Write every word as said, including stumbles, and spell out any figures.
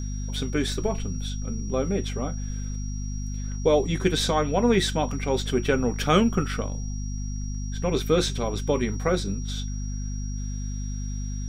and boost the bottoms and low mids, right? Well, you could assign one of these smart controls to a general tone control. It's not as versatile as body and presence,